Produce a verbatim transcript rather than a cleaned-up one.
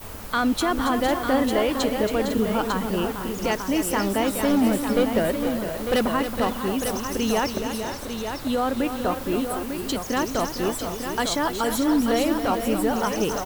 आमच्या भागात तर लय चित्रपटगृह आहे, त्यातले सांगायचे म्हटले तर प्रभात talkies, Priya talkies, orbit talkies, चित्रा टॉकीज अशा अजून लय टॉकीज आहे।